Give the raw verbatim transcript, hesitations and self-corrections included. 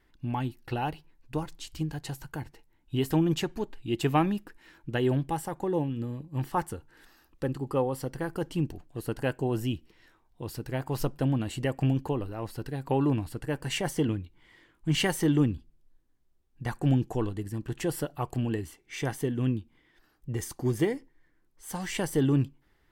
mai clari doar citind această carte. Este un început, e ceva mic, dar e un pas acolo în, în față, pentru că o să treacă timpul, o să treacă o zi, o să treacă o săptămână și de acum încolo, da? O să treacă o lună, o să treacă șase luni. În șase luni, de acum încolo, de exemplu, ce o să acumulezi? Șase luni de scuze sau șase luni